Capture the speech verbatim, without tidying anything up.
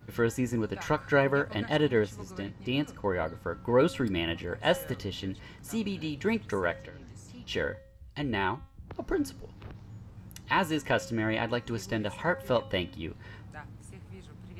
The first season with a truck driver, an editor assistant, dance choreographer, grocery manager, esthetician, C B D drink director, teacher, and now a principal. As is customary, I'd like to extend a heartfelt thank you